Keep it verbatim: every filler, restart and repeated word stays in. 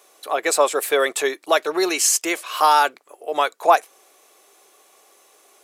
I guess I was referring to like the really stiff, hard, almost quite